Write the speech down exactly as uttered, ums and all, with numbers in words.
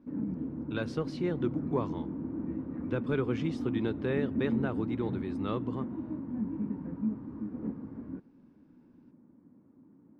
La sorcière de Boucoiran. D'après le registre du notaire Bernard Odilon de Vesnobre,